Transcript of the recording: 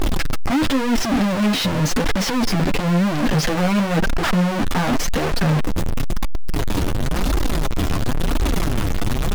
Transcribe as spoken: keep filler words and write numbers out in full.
After recent renovations, the facility became known as the Rhinewood Performing Arts Theatre.